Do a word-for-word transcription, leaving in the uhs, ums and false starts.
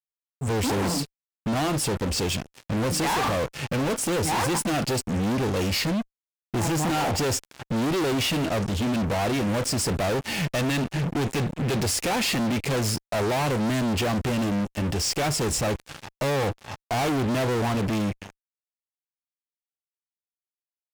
versus non-circumcision. And what's this yeah. about? And what's this? Yeah. Is this not just mutilation? Is this not just mutilation of the human body? And what's this about? And then with the, the discussion, because a lot of men jump in and, and discuss it, it's like, oh, I would never want to be